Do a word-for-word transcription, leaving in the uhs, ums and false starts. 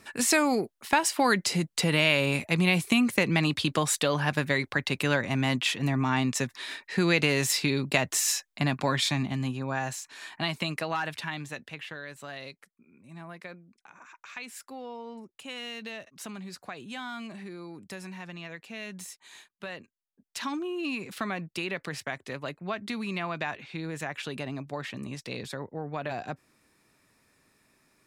So fast forward to today, I mean, I think that many people still have a very particular image in their minds of who it is who gets an abortion in the U S. And I think a lot of times that picture is like, you know, like a high school kid, someone who's quite young, who doesn't have any other kids. But tell me from a data perspective, like what do we know about who is actually getting abortion these days, or, or what a, a